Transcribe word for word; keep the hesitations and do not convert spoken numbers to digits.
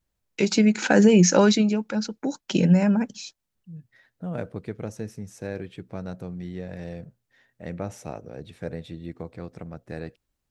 eu tive que fazer isso. Hoje em dia eu penso por quê, né? Mas Não, é porque, pra ser sincero, tipo, anatomia é, é embaçado. É diferente de qualquer outra matéria